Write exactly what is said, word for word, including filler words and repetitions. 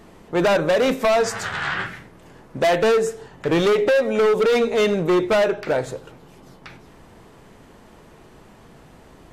with our very first, that is relative lowering in vapor pressure.